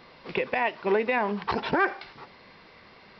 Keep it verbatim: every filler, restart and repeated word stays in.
Get back. Go lay down.